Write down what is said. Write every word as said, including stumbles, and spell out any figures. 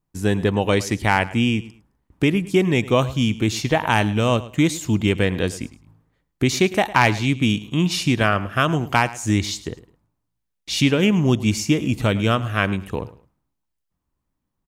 زنده مقایسه کردید، برید یه نگاهی به شیر علات توی سوریه بندازید. به شکل عجیبی این شیرم همونقدر زشته. شیرای مودیسی ایتالیا هم همینطور.